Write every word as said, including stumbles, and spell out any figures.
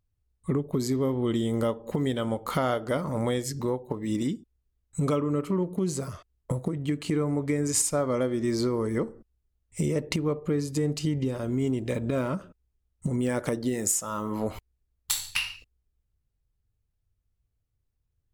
lukuzibwa buli nga kkumi na mukaaga omwezi gw'okubiri, nga luno tulukuza okujjukira omugenzi Ssaabalabirizi oyo eyattibwa Pulezidenti Idi Amin Dada mu myaka gy'ensanvu.